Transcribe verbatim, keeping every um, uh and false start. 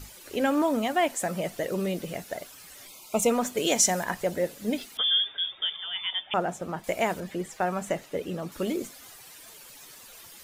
inom många verksamheter och myndigheter. Fast jag måste erkänna att jag blev mycket talas om att det även finns farmaceuter inom polis.